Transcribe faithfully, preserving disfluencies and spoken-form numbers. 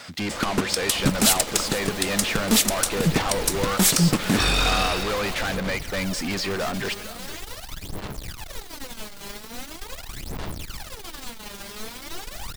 deep conversation about the state of the insurance market, how it works, uh, really trying to make things easier to understand.